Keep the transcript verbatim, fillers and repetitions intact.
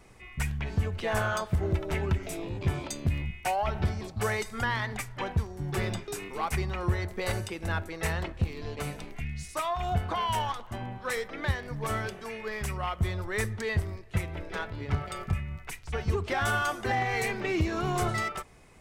You can't fool you. All these great men were doing robbing, raping, kidnapping and killing. So-called great men were doing robbing, raping, kidnapping. So you can't blame me, you.